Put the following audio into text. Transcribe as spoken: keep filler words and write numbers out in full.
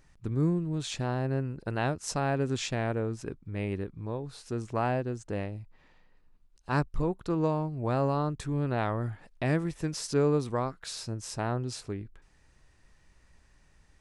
The moon was shining, and outside of the shadows it made it most as light as day. I poked along well on to an hour, everything still as rocks and sound asleep.